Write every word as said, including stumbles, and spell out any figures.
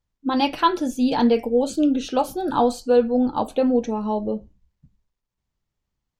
Man erkannte sie an der großen, geschlossenen Auswölbung auf der Motorhaube.